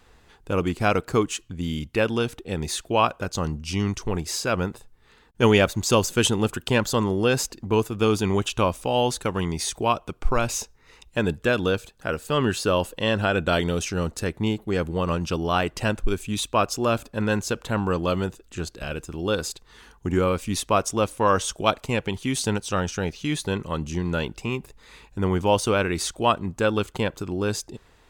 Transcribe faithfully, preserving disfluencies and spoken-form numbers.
That'll be how to coach the deadlift and the squat. That's on June twenty-seventh. Then we have some self-sufficient lifter camps on the list, both of those in Wichita Falls, covering the squat, the press, and the deadlift, how to film yourself, and how to diagnose your own technique. We have one on July tenth with a few spots left, and then September eleventh, just added to the list. We do have a few spots left for our squat camp in Houston at Starting Strength Houston on June nineteenth, and then we've also added a squat and deadlift camp to the list